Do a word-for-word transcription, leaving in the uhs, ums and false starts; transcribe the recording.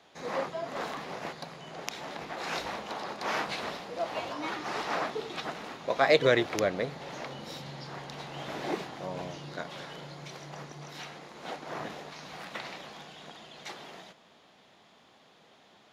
Pokoknya dua ribuan, Mei. Oh, Kak.